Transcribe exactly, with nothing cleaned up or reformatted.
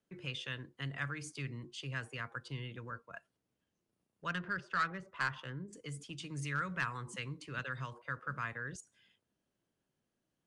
patient and every student she has the opportunity to work with. One of her strongest passions is teaching zero balancing to other healthcare providers